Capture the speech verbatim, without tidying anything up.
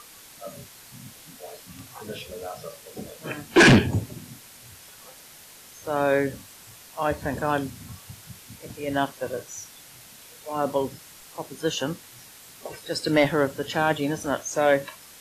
So I think I'm happy enough that it's a viable proposition. It's just a matter of the charging, isn't it? So